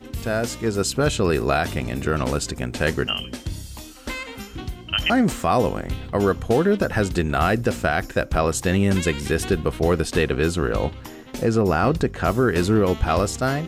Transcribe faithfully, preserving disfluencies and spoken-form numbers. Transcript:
task is especially lacking in journalistic integrity. I'm following a reporter that has denied the fact that Palestinians existed before the State of Israel is allowed to cover Israel-Palestine